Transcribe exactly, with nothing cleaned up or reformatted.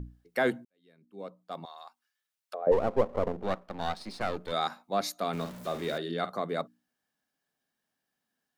käyttäjien tuottamaa tai asiakkaiden tuottamaa sisältöä vastaanottavia ja jakavia